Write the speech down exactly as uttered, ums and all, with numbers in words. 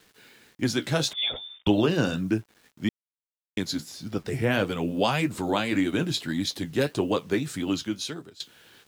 is that customers blend the experiences that they have in a wide variety of industries to get to what they feel is good service.